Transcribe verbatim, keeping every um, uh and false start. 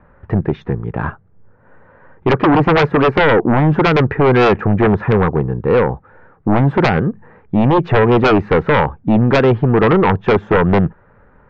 같은 뜻이 됩니다. 이렇게 우리 생활 속에서 운수라는 표현을 종종 사용하고 있는데요. 운수란 이미 정해져 있어서 인간의 힘으로는 어쩔 수 없는